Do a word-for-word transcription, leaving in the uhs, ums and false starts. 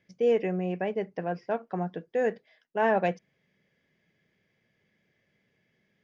ministeeriumi väidetavalt lakkamatut tööd laevakaitse